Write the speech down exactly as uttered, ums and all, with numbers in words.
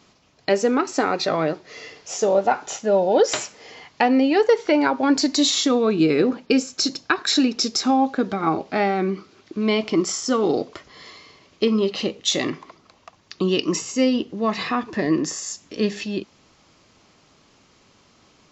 as a massage oil. So that's those. And the other thing I wanted to show you is to actually to talk about um, making soap in your kitchen. You can see what happens if you